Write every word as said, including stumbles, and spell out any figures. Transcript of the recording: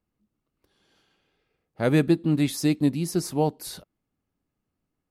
Herr, wir bitten dich, segne dieses Wort